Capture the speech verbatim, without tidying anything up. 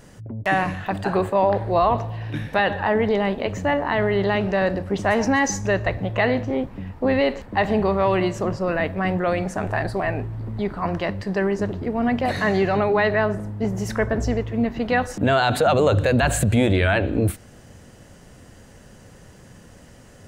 I have to go for Word, but I really like Excel. I really like the, the preciseness, the technicality with it. I think overall it's also like mind-blowing sometimes when you can't get to the result you want to get and you don't know why there's this discrepancy between the figures. No, absolutely. But look, that, that's the beauty, right?